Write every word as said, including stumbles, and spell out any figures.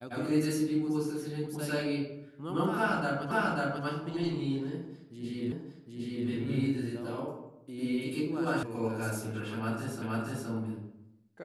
Eu queria dizer assim com você se a gente consegue, não é um cardápio, um cardápio mais um menu, né? De, de bebidas e tal. E o que, que tu acha de colocar assim pra chamar a atenção, chamar a atenção mesmo?